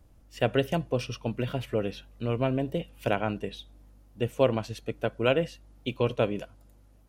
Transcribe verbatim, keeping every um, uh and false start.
Se aprecian por sus complejas flores, normalmente fragantes, de formas espectaculares y corta vida.